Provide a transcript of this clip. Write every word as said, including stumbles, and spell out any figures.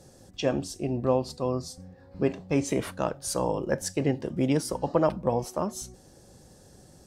gems in Brawl Stars with pay safeguard. So let's get into the video. So open up Brawl Stars.